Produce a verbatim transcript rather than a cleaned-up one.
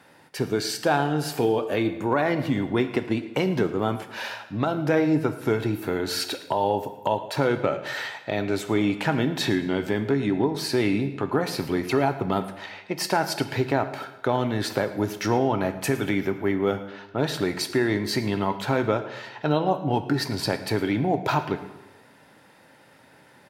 to the stars for a brand new week at the end of the month, Monday the thirty-first of October. And as we come into November, you will see progressively throughout the month, it starts to pick up. Gone is that withdrawn activity that we were mostly experiencing in October, and a lot more business activity, more public